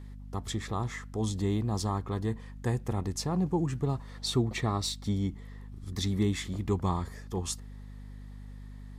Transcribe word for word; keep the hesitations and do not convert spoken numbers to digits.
Ta přišla až později na základě té tradice, nebo už byla součástí v dřívějších dobách toho?